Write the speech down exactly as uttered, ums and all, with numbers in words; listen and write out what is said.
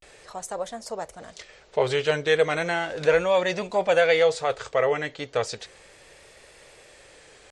خواسته باشن صحبت کنن. فوزیه جان ډیره مننه. درنو اوریدونکو په دغه یو ساعت خبرونه کې تاسو